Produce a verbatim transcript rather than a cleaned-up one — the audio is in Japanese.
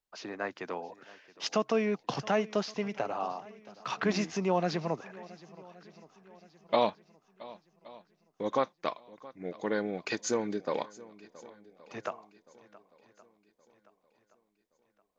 しれないけど、人という個体として見たら確実に同じものだよね。あ、わかった。もうこれもう結論出たわ。出た。